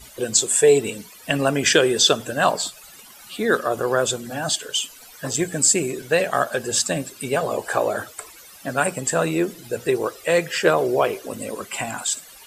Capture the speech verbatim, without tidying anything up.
evidence of fading. And let me show you something else. Here are the resin masters. As you can see, they are a distinct yellow color. And I can tell you that they were eggshell white when they were cast.